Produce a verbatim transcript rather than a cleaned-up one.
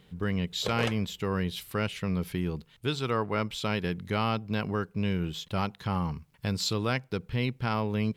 bring exciting stories fresh from the field. Visit our website at god network news dot com and select the PayPal link